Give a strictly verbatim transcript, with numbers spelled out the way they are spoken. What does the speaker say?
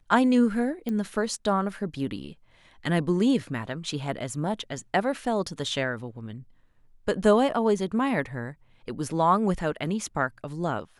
I knew her in the first dawn of her beauty, and I believe, madam, she had as much as ever fell to the share of a woman. But though I always admired her, it was long without any spark of love.